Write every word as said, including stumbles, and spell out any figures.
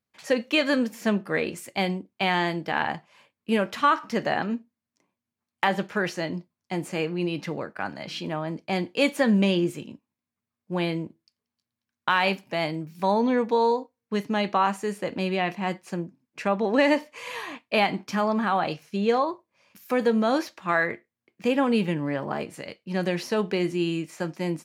So give them some grace and, and uh, you know, talk to them as a person and say, we need to work on this, you know, and, and it's amazing when I've been vulnerable with my bosses that maybe I've had some trouble with and tell them how I feel. For the most part, they don't even realize it. You know, they're so busy, something's